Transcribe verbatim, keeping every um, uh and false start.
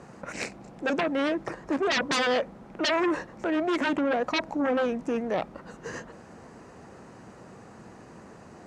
แล้วตอนนี้ถ้าพี่ออกไปแล้วตอนนี้มีใครดูแลครอบครัวอะไรจริงๆอ่ะ